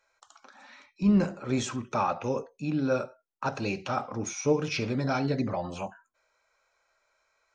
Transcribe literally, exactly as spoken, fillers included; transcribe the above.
In risultato il atleta russo riceve medaglia di bronzo.